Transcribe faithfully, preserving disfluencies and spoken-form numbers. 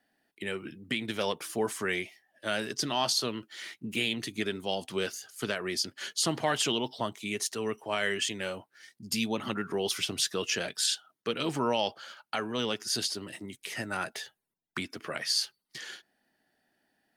you know, being developed for free. Uh, it's an awesome game to get involved with for that reason. Some parts are a little clunky. It still requires, you know, D one hundred rolls for some skill checks. But overall, I really like the system, and you cannot beat the price.